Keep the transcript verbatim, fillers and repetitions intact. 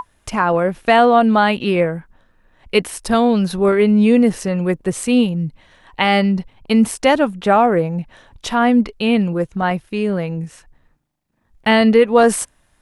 tower fell on my ear. Its tones were in unison with the scene, and, instead of jarring, chimed in with my feelings. And it was